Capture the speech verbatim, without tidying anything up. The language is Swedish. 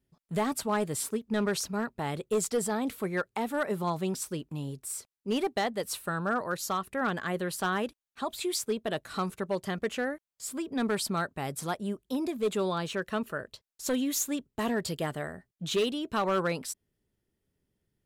That's why the Sleep Number Smart Bed is designed for your ever-evolving sleep needs. Need a bed that's firmer or softer on either side? Helps you sleep at a comfortable temperature? Sleep Number Smart Beds let you individualize your comfort, so you sleep better together. J D Power ranks